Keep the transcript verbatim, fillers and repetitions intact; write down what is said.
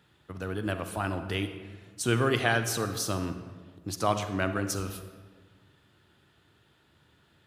over there. We didn't have a final date. So we've already had sort of some nostalgic remembrance of